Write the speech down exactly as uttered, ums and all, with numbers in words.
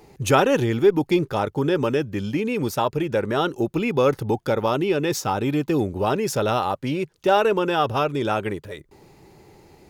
જ્યારે railway booking કારકુને મને દિલ્હીની મુસાફરી દરમિયાન ઉપલી બર્થ બુક કરવાની અને સારી રીતે ઊંઘવાની સલાહ આપી ત્યારે મને આભારની લાગણી થઈ.